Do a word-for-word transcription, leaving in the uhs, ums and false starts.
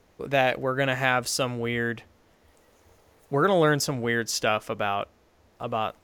that we're going to have some weird, we're going to learn some weird stuff about, about